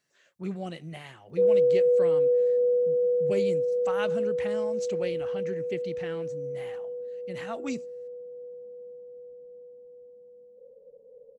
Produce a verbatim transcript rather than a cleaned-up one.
We want it now. We want to get from weighing five hundred pounds to weighing one hundred fifty pounds now. And how we